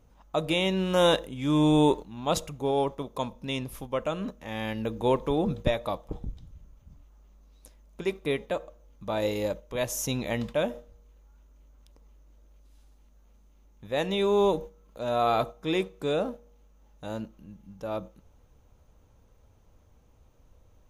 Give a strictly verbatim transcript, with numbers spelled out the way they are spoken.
Again uh, you must go to company info button and go to backup. Click it by uh, pressing enter. When you uh, click uh, the